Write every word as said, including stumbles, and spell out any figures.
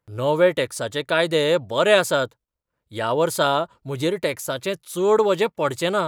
नवे टॅक्साचे कायदे बरे आसात! ह्या वर्सा म्हजेर टॅक्साचें चड वजें पडचें ना.